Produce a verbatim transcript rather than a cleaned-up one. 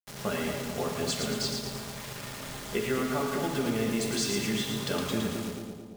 playing, or instruments. If you're uncomfortable doing any of these procedures, don't do them.